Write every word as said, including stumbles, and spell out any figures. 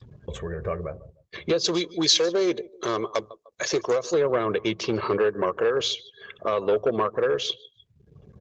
That's what we're going to talk about. Yeah, so we, we surveyed, um, a, I think, roughly around eighteen hundred marketers, uh, local marketers.